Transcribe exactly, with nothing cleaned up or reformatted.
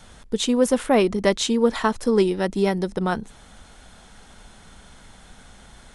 but she was afraid that she would have to leave at the end of the month.